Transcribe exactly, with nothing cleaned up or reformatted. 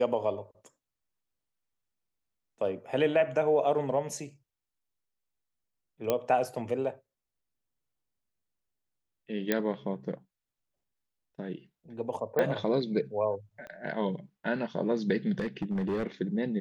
إجابة غلط. طيب هل اللاعب ده هو أرون رامسي اللي هو بتاع أستون فيلا؟ إجابة خاطئة. طيب إجابة أنا خاطئة. خلاص ب... واو. أه أنا خلاص بقيت متأكد مليار في المية إن